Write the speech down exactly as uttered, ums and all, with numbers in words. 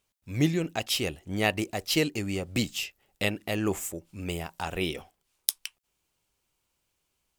Milion achiel nyadi achiel ewi abich en elufu mia ariyo.